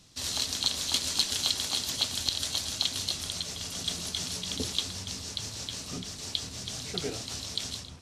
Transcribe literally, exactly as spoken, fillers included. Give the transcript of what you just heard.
Should be enough.